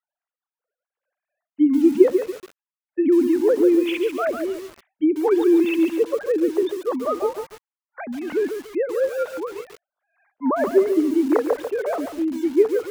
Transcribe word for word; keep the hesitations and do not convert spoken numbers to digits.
Индивиды, люди, владеющие магией и пользующиеся покровительством богов, они же первые в основе. Магия индивидов, тиран индивидов